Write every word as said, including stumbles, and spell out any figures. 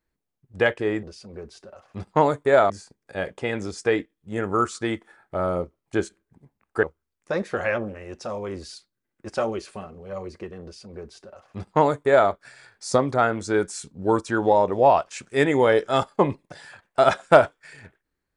decade. Some good stuff. Oh yeah, at Kansas State University, uh, just great. Thanks for having me. It's always it's always fun. We always get into some good stuff. Oh yeah, sometimes it's worth your while to watch. Anyway, um, uh,